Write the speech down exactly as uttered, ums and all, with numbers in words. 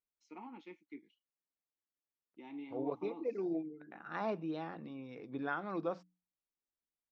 الصراحة أنا شايفه كِبِر. يعني هو هو كِبِر خلاص. وعادي يعني باللي عمله ده